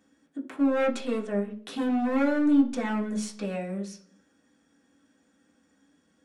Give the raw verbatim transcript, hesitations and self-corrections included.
The poor tailor came wearily down the stairs.